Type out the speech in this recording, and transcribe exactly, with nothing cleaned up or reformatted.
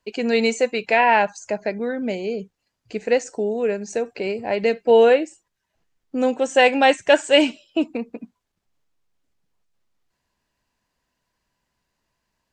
E que no início você fica, ah, fiz café gourmet, que frescura, não sei o quê. Aí depois não consegue mais ficar sem.